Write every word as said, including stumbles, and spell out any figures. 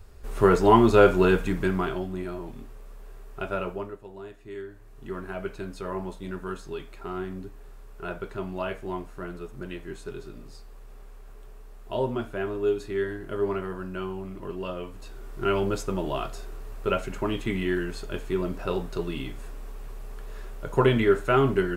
For as long as I've lived, you've been my only home. I've had a wonderful life here. Your inhabitants are almost universally kind, and I've become lifelong friends with many of your citizens. All of my family lives here, everyone I've ever known or loved, and I will miss them a lot. But after twenty-two years, I feel impelled to leave. According to your founders,